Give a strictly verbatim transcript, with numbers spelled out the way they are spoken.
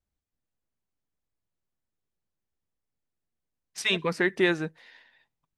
Sim, com certeza.